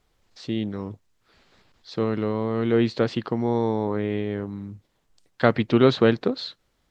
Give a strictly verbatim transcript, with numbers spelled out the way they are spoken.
Sí, no. Solo lo he visto así como em, capítulos sueltos